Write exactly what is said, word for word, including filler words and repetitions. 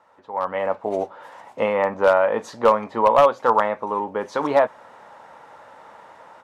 to our mana pool, and uh, it's going to allow us to ramp a little bit. So we have